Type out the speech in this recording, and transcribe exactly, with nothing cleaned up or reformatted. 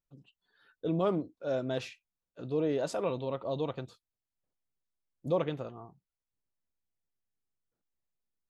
المهم آه ماشي. دوري اسال ولا دورك؟ اه دورك انت. دورك انت انا.